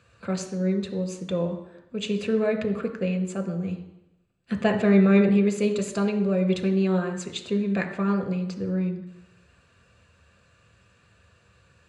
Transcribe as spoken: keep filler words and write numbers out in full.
across the room towards the door, which he threw open quickly and suddenly. At that very moment he received a stunning blow between the eyes, which threw him back violently into the room.